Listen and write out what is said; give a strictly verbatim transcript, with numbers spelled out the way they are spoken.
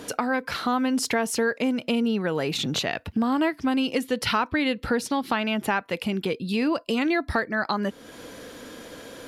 are a common stressor in any relationship. Monarch Money is the top-rated personal finance app that can get you and your partner on the